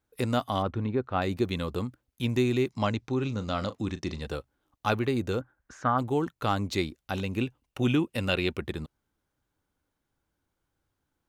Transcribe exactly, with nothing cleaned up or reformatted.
എന്ന ആധുനിക കായികവിനോദം ഇന്ത്യയിലെ മണിപ്പൂരിൽ നിന്നാണ് ഉരുത്തിരിഞ്ഞത്, അവിടെ ഇത് സാഗോൾ കാങ്ജെയ് അല്ലെങ്കിൽ പുലു എന്നറിയപ്പെട്ടിരുന്നു.